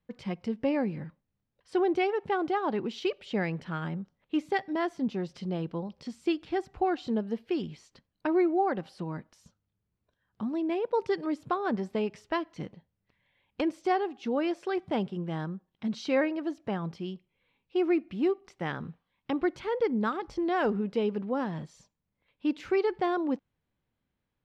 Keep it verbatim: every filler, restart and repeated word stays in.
protective barrier. So when David found out it was sheep shearing time, he sent messengers to Nabal to seek his portion of the feast, a reward of sorts. Only Nabal didn't respond as they expected. Instead of joyously thanking them and sharing of his bounty, he rebuked them and pretended not to know who David was. He treated them with